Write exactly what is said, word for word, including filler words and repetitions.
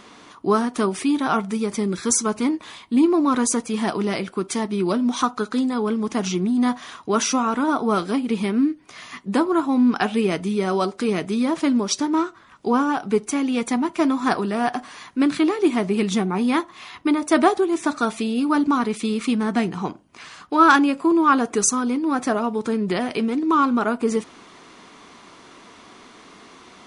وتوفير أرضية خصبة لممارسة هؤلاء الكتاب والمحققين والمترجمين والشعراء وغيرهم دورهم الريادي والقيادي في المجتمع، وبالتالي يتمكن هؤلاء من خلال هذه الجمعية من التبادل الثقافي والمعرفي فيما بينهم، وأن يكونوا على اتصال وترابط دائم مع المراكز